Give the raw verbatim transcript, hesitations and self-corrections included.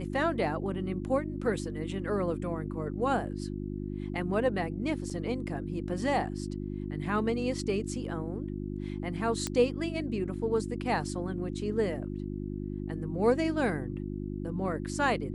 They found out what an important personage an Earl of Dorincourt was, and what a magnificent income he possessed, and how many estates he owned, and how stately and beautiful was the castle in which he lived. And the more they learned, the more excited